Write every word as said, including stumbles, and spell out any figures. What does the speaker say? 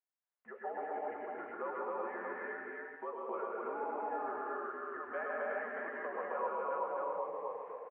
You're only doing yourself clear, but what? You're, you're mad at someone else.